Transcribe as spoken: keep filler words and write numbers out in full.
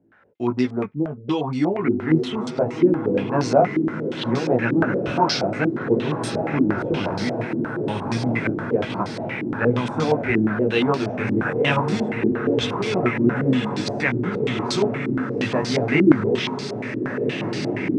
au développement d'Orion, le vaisseau spatial de la NASA qui emmènera les prochains astronautes se poser sur la Lune en deux mille vingt-quatre. L'agence européenne vient d'ailleurs de choisir Airbus pour construire le module de service du vaisseau, c'est-à-dire l'élément.